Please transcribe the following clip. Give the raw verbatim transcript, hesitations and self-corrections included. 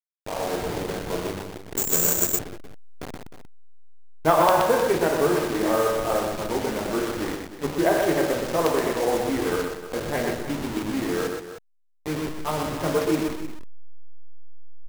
Now, our fiftieth anniversary, our, our, our movement anniversary, which we actually have been celebrating all year as kind of peak of the year, is on December eighth.